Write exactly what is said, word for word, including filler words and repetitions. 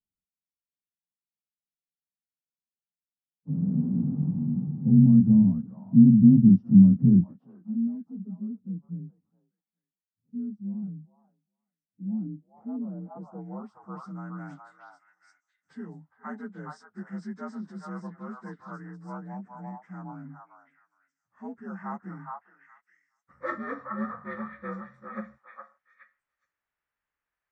Oh my God, you do this to my cake. I melted the birthday cake. Here's why. One, Cameron is the worst person I met. Two, I did this because he doesn't deserve a birthday party where I won't meet Cameron. Hope you're happy.